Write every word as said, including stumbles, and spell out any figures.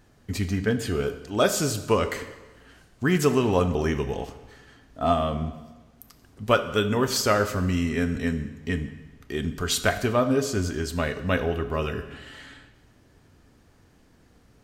too deep into it, Les's book reads a little unbelievable. Um, but the North Star for me in in in in perspective on this is is my my older brother.